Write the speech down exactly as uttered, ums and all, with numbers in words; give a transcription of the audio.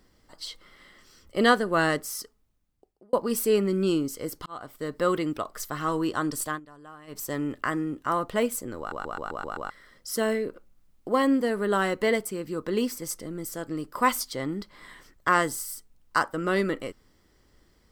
In other words, what we see in the news is part of the building blocks for how we understand our lives and, and our place in the world. So when the reliability of your belief system is suddenly questioned, as at the moment it